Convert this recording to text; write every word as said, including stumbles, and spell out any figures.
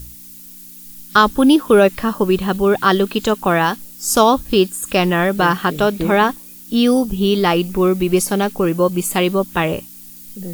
আপুনি সুৰক্ষা সুবিধাবোৰ আলোকিত কৰা ছ ফিট স্কেনাৰ বা হাতত ধৰা ইউ ভি লাইটবোৰ বিবেচনা কৰিব বিচাৰিব পাৰে।